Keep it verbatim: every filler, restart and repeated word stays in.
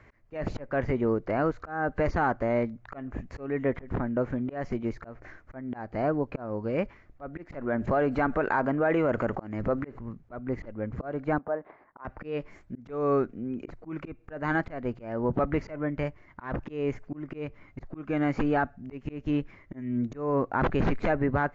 Cash चक्कर से जो होता है उसका पैसा आता है कंसोलिडेटेड फंड ऑफ इंडिया से, जिसका फंड आता है वो क्या हो गए, public servant. For example anganwadi worker कौन है, public public servant. For example आपके जो स्कूल के प्रधानाचार्य क्या है, वो पब्लिक सर्वेंट है। आपके स्कूल के स्कूल के न से ही आप देखिए कि जो आपके शिक्षा विभाग